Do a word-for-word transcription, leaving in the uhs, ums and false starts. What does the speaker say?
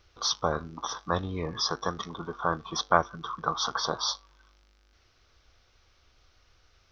spent many years attempting to defend his patent without success.